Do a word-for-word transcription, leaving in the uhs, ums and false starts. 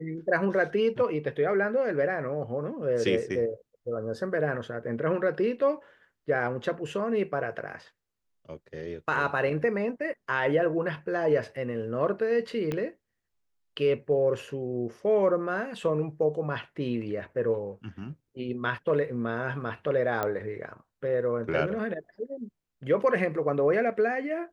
entras un ratito, y te estoy hablando del verano, ojo, ¿no? De, sí, de, sí. de, de bañarse en verano, o sea, te entras un ratito, ya un chapuzón y para atrás. Okay, okay. Aparentemente hay algunas playas en el norte de Chile que por su forma son un poco más tibias, pero uh-huh. y más, tole más, más tolerables, digamos. Pero en claro. términos generales, yo, por ejemplo, cuando voy a la playa,